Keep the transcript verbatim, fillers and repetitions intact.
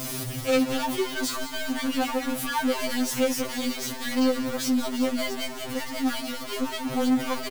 El Palacio es una conferencia de las que se realiza el próximo viernes veintitrés de mayo de un encuentro